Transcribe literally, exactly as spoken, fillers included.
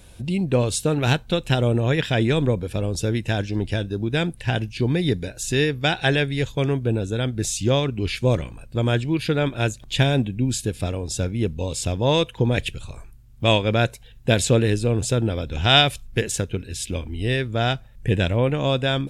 این داستان و حتی ترانه‌های خیام را به فرانسوی ترجمه کرده بودم، ترجمه بعثه و علویه خانم به نظرم بسیار دشوار آمد و مجبور شدم از چند دوست فرانسوی باسواد کمک بخواهم و عاقبت در سال هزار و نهصد و نود و هفت بعثت الاسلامیه و پدران آدم